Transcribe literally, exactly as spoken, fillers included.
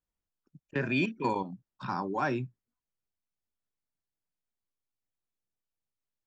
Qué rico. Hawái.